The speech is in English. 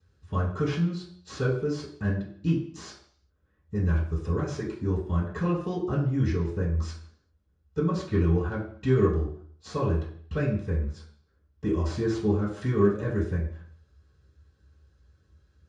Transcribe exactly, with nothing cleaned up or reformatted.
find cushions, sofas and eats. In that of the thoracic, you'll find colourful, unusual things. The muscular will have durable, solid, plain things. The osseous will have fewer of everything.